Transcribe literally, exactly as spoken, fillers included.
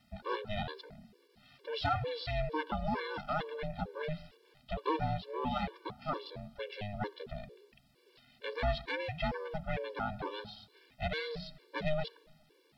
I'm Phantom. For some it seemed like a lawyer arguing a brief. To others more like a person preaching rectitude. If there's any general agreement on this, it is that it was